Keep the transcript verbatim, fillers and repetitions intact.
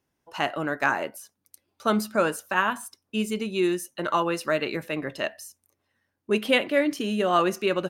pet owner guides. Plums Pro is fast, easy to use, and always right at your fingertips. We can't guarantee you'll always be able to